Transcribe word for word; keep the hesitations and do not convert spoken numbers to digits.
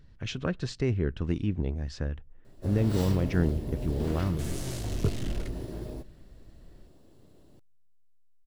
"I should like to stay here till the evening," I said, "and then go on my journey, if you will allow me."